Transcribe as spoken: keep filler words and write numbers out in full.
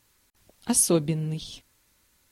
Особенный.